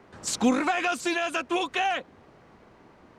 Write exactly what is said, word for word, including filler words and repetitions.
Skurwego syna zatłukę!